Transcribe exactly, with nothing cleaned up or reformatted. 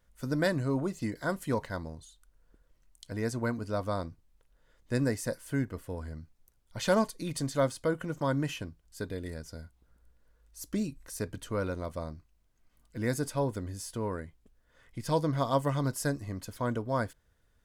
for the men who are with you, and for your camels." Eliezer went with Lavan. Then they set food before him. "I shall not eat until I have spoken of my mission," said Eliezer. "Speak," said Bethuel and Lavan. Eliezer told them his story. He told them how Avraham had sent him to find a wife,